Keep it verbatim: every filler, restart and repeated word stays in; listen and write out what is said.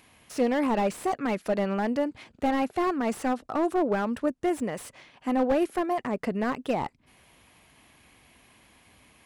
Sooner had I set my foot in London than I found myself overwhelmed with business, and away from it I could not get.